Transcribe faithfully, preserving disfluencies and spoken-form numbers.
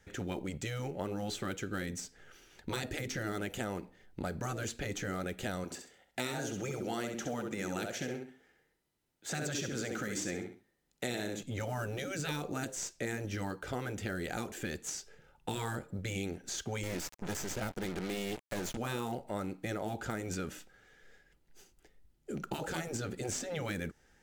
to what we do on Rules for Retrogrades, my Patreon account, my brother's Patreon account. As we wind toward the election, censorship is increasing, and your news outlets and your commentary outfits are being squeezed. This is happening to me as well on in all kinds of all kinds of insinuated